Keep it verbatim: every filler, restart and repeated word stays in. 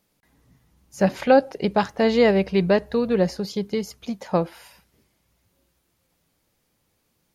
Sa flotte est partagée avec les bateaux de la société Spliethoff.